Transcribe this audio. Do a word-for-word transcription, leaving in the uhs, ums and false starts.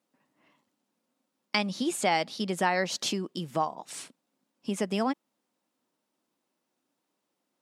And he said he desires to evolve. He said the only